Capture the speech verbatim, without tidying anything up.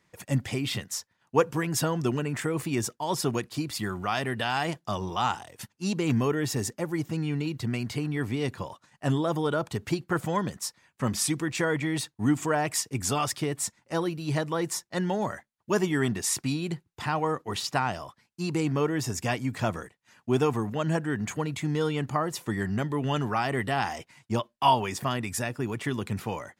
and patience. What brings home the winning trophy is also what keeps your ride or die alive. eBay Motors has everything you need to maintain your vehicle and level it up to peak performance, from superchargers, roof racks, exhaust kits, L E D headlights, and more. Whether you're into speed, power, or style, eBay Motors has got you covered. With over one hundred twenty-two million parts for your number one ride or die, you'll always find exactly what you're looking for.